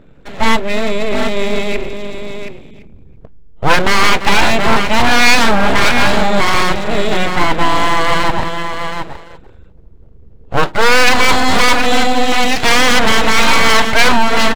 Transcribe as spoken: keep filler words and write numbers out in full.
وما كيد فرعون إلا في تباب وقال الذي آمن يا قوم